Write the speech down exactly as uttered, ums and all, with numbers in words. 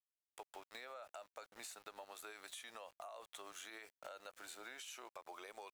popoldneva, ampak mislim, da imamo zdaj večino avtov že na prizorišču. Pa poglejmo